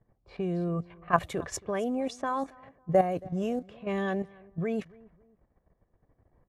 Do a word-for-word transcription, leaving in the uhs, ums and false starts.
to have to explain yourself, that you can re